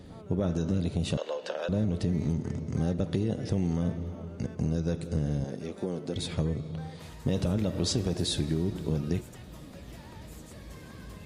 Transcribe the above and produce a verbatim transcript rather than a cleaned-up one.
وبعد ذلك إن شاء الله تعالى نتم ما بقي، ثم يكون الدرس حول ما يتعلق بصفة السجود والذكر.